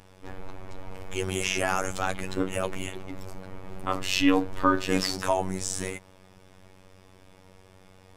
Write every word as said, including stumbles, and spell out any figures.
Give me a shout if I can help you. Um, shield purchase. You can call me Zay.